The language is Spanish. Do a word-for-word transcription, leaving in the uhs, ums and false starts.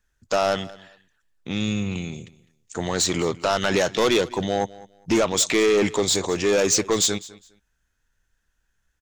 tan, mm, ¿cómo decirlo?, tan aleatoria como, digamos que el Consejo Jedi se concentró